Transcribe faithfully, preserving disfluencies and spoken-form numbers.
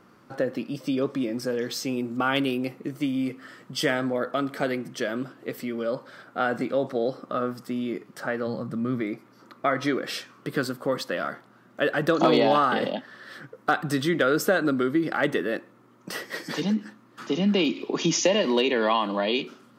that the Ethiopians that are seen mining the gem, or uncutting the gem, if you will, uh, the opal of the title of the movie, are Jewish, because of course they are. I, I don't know oh, yeah, why. Yeah, yeah. Uh, did you notice that in the movie? I didn't. didn't Didn't they? He said it later on, right?